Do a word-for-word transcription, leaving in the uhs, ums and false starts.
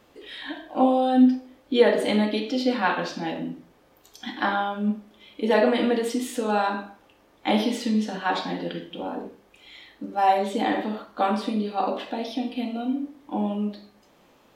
Und ja, das energetische Haare schneiden. Ähm, ich sage mir immer, das ist so ein, eigentlich ist es für mich so ein Haarschneideritual, weil sie einfach ganz viel in die Haare abspeichern können und